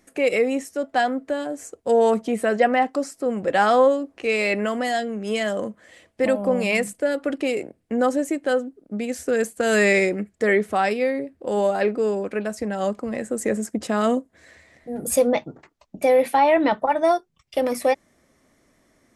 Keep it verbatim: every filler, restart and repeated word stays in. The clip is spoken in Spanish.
que he visto tantas o quizás ya me he acostumbrado que no me dan miedo, pero con Oh, esta, porque no sé si te has visto esta de Terrifier o algo relacionado con eso, si has escuchado. mm, se me, Terrifier, me acuerdo que me suena,